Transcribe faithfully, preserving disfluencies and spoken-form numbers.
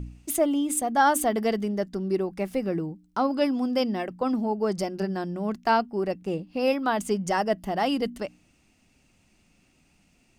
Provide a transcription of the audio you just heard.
ಈ ಸದಾ ಸಡಗರದಿಂದ ತುಂಬಿರೋ ಕೆಫೆಗಳು ಅವುಗಳ್ ಮುಂದೆ ನಡ್ಕೊಂಡ್ ಹೋಗೋ ಜನ್ರನ್ನ ನೋಡ್ತಾ ಕೂರಕ್ಕೆ ಹೇಳ್ಮಾಡ್ಸಿದ್ ಜಾಗದ್ ಥರ ಇರತ್ವೆ.